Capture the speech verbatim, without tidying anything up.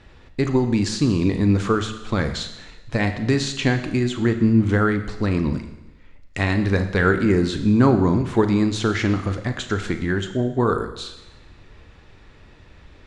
It will be seen in the first place that this check is written very plainly, and that there is no room for the insertion of extra figures or words.